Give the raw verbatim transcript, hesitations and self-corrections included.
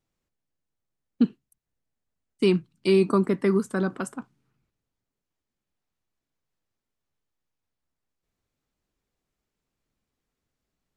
Sí, ¿y con qué te gusta la pasta?